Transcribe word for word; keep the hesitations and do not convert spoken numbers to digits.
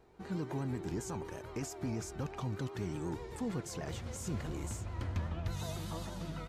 සිංහල ගුවන්විදුලිය සමග S B S dot com dot A U forward slash sinhalese